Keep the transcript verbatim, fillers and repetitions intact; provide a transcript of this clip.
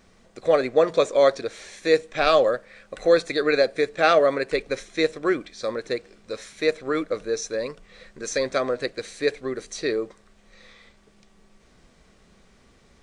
the quantity one plus r to the fifth power. Of course, to get rid of that fifth power, I'm going to take the fifth root. So I'm going to take the fifth root of this thing. At the same time, I'm going to take the fifth root of two.